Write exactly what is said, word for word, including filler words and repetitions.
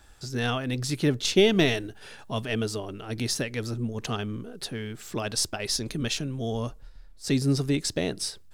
is now an executive chairman of Amazon. I guess that gives him more time to fly to space and commission more seasons of The Expanse.